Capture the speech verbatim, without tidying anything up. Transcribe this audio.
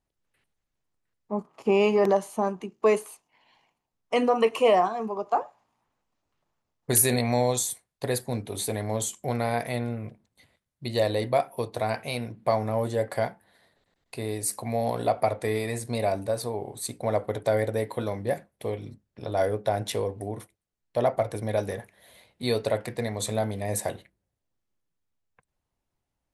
Ok, hola Santi. Pues, ¿en dónde queda? ¿En Bogotá? Pues tenemos tres puntos. Tenemos una en Villa de Leyva, otra en Pauna, Boyacá, que es como la parte de Esmeraldas o sí, como la Puerta Verde de Colombia, todo el, la lado de Otanche, Orbur, toda la parte esmeraldera. Y otra que tenemos en la mina de sal.